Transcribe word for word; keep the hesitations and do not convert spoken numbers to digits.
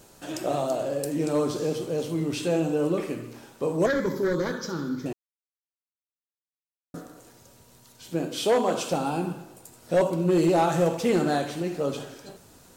uh, you know, as, as, as we were standing there looking. But way before that time came, spent so much time helping me. I helped him, actually, because